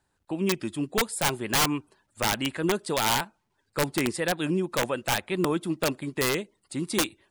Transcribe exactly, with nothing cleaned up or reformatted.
cũng như từ Trung Quốc sang Việt Nam và đi các nước châu Á. Công trình sẽ đáp ứng nhu cầu vận tải kết nối trung tâm kinh tế, chính trị